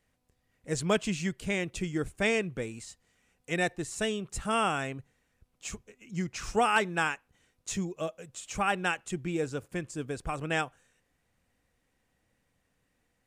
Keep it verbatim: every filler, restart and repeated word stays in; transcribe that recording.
as much as you can to your fan base, and at the same time, tr- you try not to uh, try not to be as offensive as possible. Now,